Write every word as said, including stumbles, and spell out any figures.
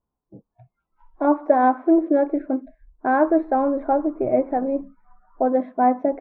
Auf der A fünfundneunzig von Basel stauen sich häufig die L K W vor der Schweizer